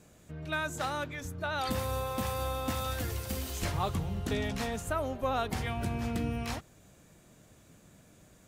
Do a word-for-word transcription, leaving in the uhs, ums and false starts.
ఇట్లా సాగిస్తావో సాగుంటేనే సౌభాగ్యం.